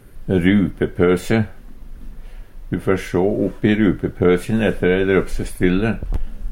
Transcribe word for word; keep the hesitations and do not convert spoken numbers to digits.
Rupepøse. Hun får se opp i rupepøsen etter ei drøpsestille.